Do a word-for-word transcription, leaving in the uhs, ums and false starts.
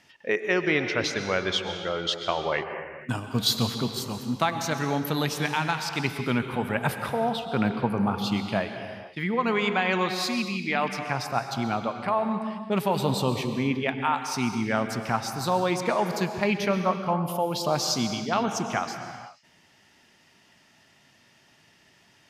It, it'll be interesting where this one goes. Can't wait. No, good stuff, good stuff. And thanks everyone for listening and asking if we're going to cover it. Of course we're going to cover Maths U K. So if you want to email us, c d v l t cast at gmail dot com. You're going to follow us on social media at c d v l t cast. As always, get over to patreon.com forward slash cdvltcast.